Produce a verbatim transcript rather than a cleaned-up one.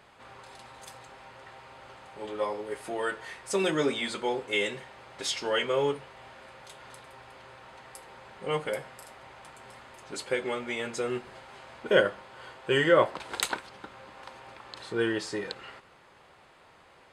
Hold it all the way forward. It's only really usable in destroy mode. Okay. Just peg one of the ends in. There. There you go. So there you see it.